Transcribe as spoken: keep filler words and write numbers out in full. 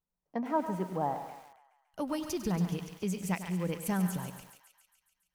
And how does it work? A weighted blanket is exactly what it sounds like.